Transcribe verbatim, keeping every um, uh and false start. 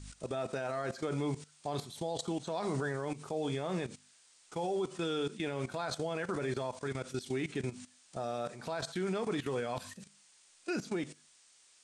about that. All right, let's go ahead and move on to some small school talk. We're bringing our own Cole Young. And Cole, with the, you know, in Class one, everybody's off pretty much this week. And uh, in Class two, nobody's really off this week.